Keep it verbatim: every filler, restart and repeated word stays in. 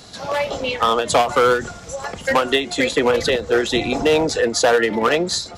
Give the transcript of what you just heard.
Um, it's offered Monday, Tuesday, Wednesday, and Thursday evenings and Saturday mornings.